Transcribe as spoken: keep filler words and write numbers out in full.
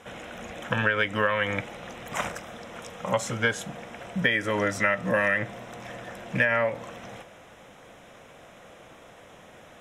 from really growing. Also, this basil is not growing. Now,